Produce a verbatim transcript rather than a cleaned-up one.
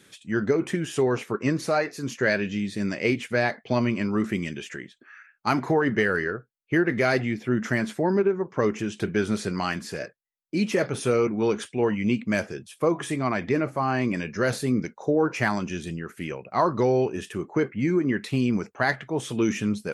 your go-to source for insights and strategies in the H V A C, plumbing, and roofing industries. I'm Corey Barrier, here to guide you through transformative approaches to business and mindset. Each episode will explore unique methods, focusing on identifying and addressing the core challenges in your field. Our goal is to equip you and your team with practical solutions that